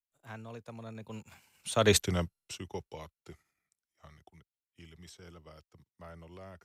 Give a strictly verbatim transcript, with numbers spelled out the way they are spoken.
hän oli tämmöinen niin kuin sadistinen psykopaatti. Ihan niin kuin ilmiselvä, että mä en ole lääk-